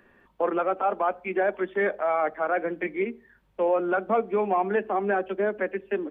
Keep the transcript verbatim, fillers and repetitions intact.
और लगातार बात की जाए पिछले अठारह घंटे की, तो लगभग जो मामले सामने आ चुके हैं पैंतीस से